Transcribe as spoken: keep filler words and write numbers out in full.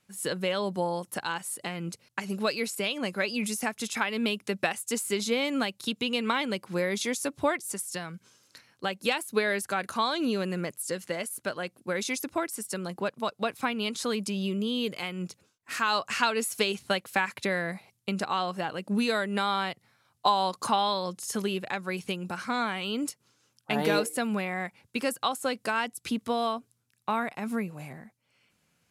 available to us. And I think what you're saying, like, right, you just have to try to make the best decision, like keeping in mind, like, where is your support system? Like, yes, where is God calling you in the midst of this? But like, where's your support system? Like, what what what financially do you need? And how how does faith like factor into all of that? Like, we are not all called to leave everything behind and right. go somewhere, because also like God's people are everywhere.